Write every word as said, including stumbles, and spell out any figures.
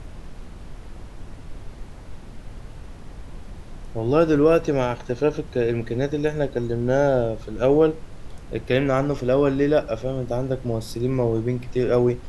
والله دلوقتي مع اختفاء الك- الامكانيات اللي احنا كلمناها في الاول اتكلمنا عنه في الاول، ليه لا؟ فاهم؟ انت عندك ممثلين موهوبين كتير قوي.